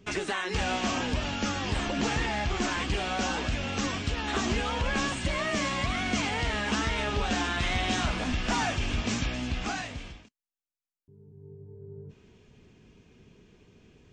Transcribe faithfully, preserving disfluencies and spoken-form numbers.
'Cause I know wherever I go, I know where I stand. I am what I am. Hey! Hey!